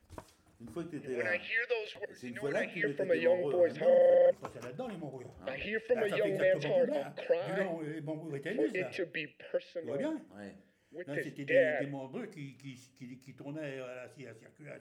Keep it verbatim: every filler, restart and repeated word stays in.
When I hear those words, you know what I hear from a young boy's heart? I hear from a young man's heart, I'll cry for it to be personal with his dad.